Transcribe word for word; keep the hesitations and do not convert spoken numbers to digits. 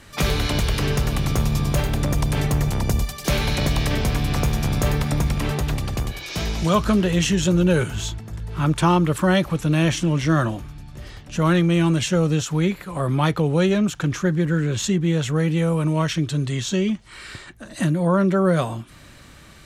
Welcome to Issues in the News. I'm Tom DeFrank with the National Journal. Joining me on the show this week are Michael Williams, contributor to C B S Radio in Washington, D C, and Oren Darrell,